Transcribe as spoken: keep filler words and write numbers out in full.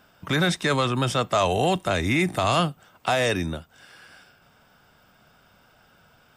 Κλείνες και έβαζε μέσα τα ο, τα ι, τα αέρινα.